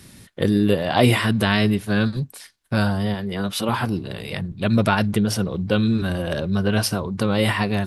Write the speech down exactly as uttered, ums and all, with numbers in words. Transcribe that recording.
ال- اي حد عادي فاهم. فيعني انا بصراحه ال- يعني لما بعدي مثلا قدام آه، مدرسه، قدام اي حاجه